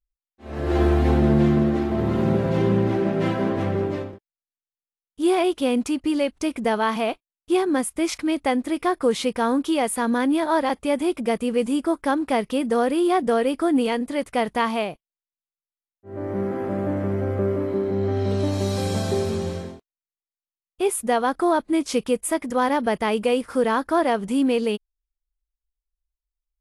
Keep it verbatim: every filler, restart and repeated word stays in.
यह एक एंटीपिलेप्टिक दवा है। यह मस्तिष्क में तंत्रिका कोशिकाओं की असामान्य और अत्यधिक गतिविधि को कम करके दौरे या दौरे को नियंत्रित करता है। इस दवा को अपने चिकित्सक द्वारा बताई गई खुराक और अवधि में लें।